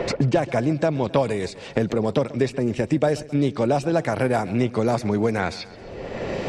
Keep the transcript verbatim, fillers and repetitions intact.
Ya calientan motores. El promotor de esta iniciativa es Nicolás de la Carrera. Nicolás, muy buenas.